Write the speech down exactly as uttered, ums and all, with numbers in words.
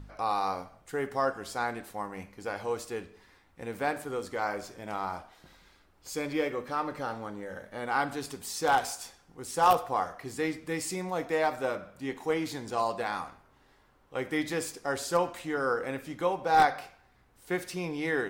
Uh, Trey Parker signed it for me because I hosted an event for those guys in uh, San Diego Comic-Con one year, and I'm just obsessed with South Park because they, they seem like they have the, the equations all down. Like, they just are so pure, and if you go back fifteen years,